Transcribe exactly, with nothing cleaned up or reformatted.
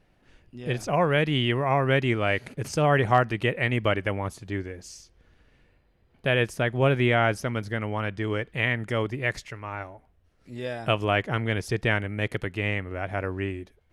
Yeah. It's already, you're already like, it's already hard to get anybody that wants to do this. That it's like, what are the odds someone's going to want to do it and go the extra mile? Yeah. Of like, I'm going to sit down and make up a game about how to read.